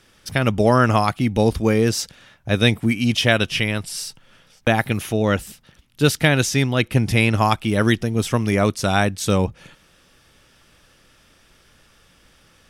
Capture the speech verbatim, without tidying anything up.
It's kind of boring hockey both ways. I think we each had a chance back and forth. Just kind of seemed like contained hockey. Everything was from the outside, so